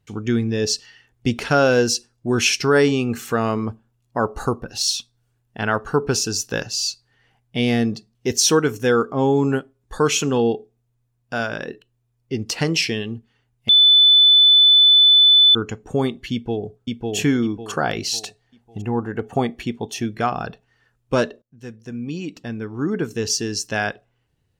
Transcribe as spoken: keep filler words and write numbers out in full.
we're doing this because we're straying from our purpose. And our purpose is this. And it's sort of their own personal uh, intention or to point people people to people, Christ people, people. in order to point people to God. But the the meat and the root of this is that